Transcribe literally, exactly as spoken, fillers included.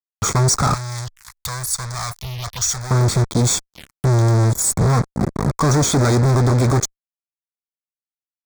Śląska. To jest co dla, dla poszczególnych jakichś no, korzyści dla jednego, drugiego